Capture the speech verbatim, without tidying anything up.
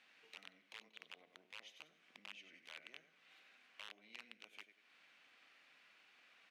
votant en contra de la proposta majoritària haurien de fer